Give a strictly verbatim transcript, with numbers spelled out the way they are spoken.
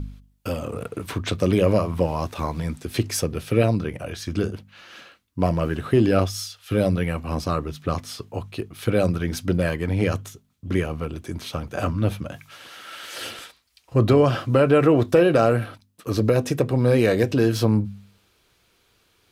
uh, fortsätta leva var att han inte fixade förändringar i sitt liv. Mamma ville skiljas, förändringar på hans arbetsplats och förändringsbenägenhet blev väldigt intressant ämne för mig. Och då började jag rota i det där och så började jag titta på mitt eget liv som